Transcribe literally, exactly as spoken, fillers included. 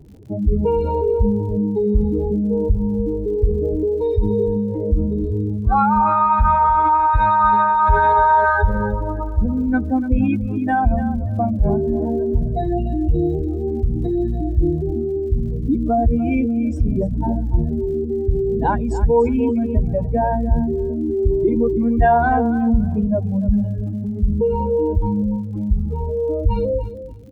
Nakamit na ang pangalan, iba rin siyahan. Nais ko'y matagdagan, limot mo na ang pinagmula.